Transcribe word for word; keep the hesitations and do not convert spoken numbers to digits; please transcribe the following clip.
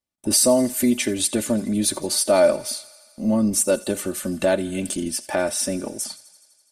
The song features different musical styles, ones that differ from Daddy Yankee's past singles.